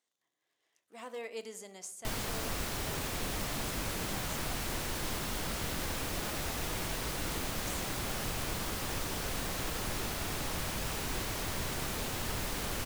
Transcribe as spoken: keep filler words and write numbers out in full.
Rather, it is an essential